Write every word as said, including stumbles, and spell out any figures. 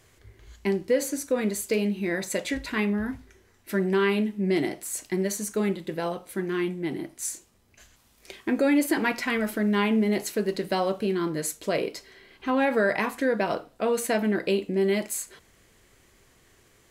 And this is going to stay in here. Set your timer for nine minutes. And this is going to develop for nine minutes. I'm going to set my timer for nine minutes for the developing on this plate. However, after about oh, seven or eight minutes,